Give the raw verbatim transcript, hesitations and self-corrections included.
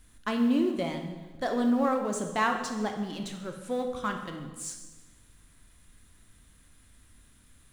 I knew then that Lenora was about to let me into her full confidence.